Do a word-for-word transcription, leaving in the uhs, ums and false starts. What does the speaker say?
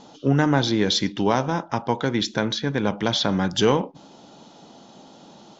Una masia situada a poca distància de la plaça Major.